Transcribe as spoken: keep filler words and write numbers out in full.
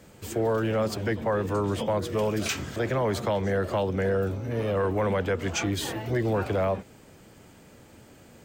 For, you know, it's a big part of her responsibilities. They can always call me or call the mayor or one of my deputy chiefs. We can work it out.